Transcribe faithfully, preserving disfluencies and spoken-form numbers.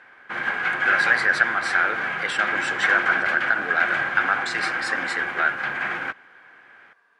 L'església de Sant Marçal és una construcció de planta rectangular amb absis semicircular.